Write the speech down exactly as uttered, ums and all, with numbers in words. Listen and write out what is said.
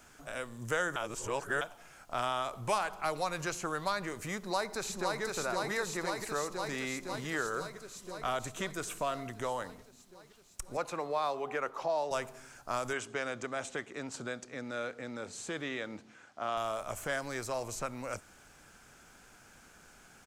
Uh, very bad still. Uh, but I wanted just to remind you, if you'd like to still like give to, to that, like we are giving like throughout like the like year uh, to keep this fund going. Once in a while, we'll get a call like uh, there's been a domestic incident in the in the city, and uh, a family is all of a sudden